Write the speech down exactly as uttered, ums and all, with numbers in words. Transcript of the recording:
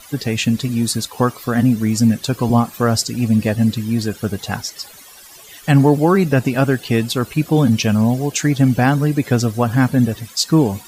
invitation to use his quirk for any reason. It took a lot for us to even get him to use it for the tests. And we're worried that the other kids or people in general will treat him badly because of what happened at his school.